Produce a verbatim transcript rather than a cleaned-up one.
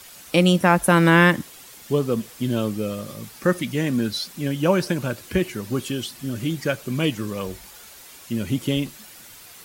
Any thoughts on that? Well, the you know the perfect game is you know you always think about the pitcher, which is you know he's got the major role. You know he can't